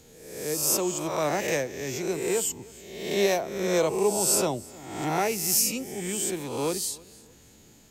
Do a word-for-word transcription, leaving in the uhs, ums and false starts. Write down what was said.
de Saúde do Paraná, que é, é gigantesco, e é a primeira promoção de mais de cinco mil servidores